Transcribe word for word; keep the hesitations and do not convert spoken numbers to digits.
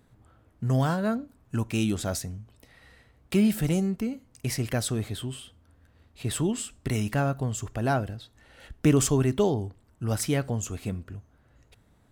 No hagan lo que ellos hacen. Qué diferente es el caso de Jesús. Jesús predicaba con sus palabras, pero sobre todo lo hacía con su ejemplo.